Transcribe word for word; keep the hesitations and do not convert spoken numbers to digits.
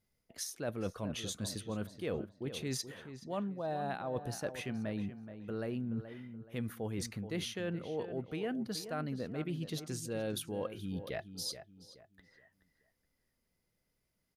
next level of consciousness is one of guilt, which is one where our perception may blame him for his condition, or, or be understanding that maybe he just deserves what he gets.